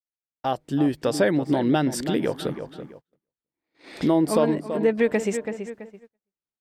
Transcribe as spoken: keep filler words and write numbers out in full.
att luta sig mot någon mänsklig också. Någon som... Det brukar sist...